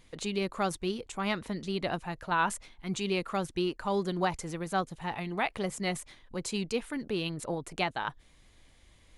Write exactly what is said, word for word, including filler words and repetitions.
Julia Crosby, triumphant leader of her class, and Julia Crosby, cold and wet as a result of her own recklessness, were two different beings altogether.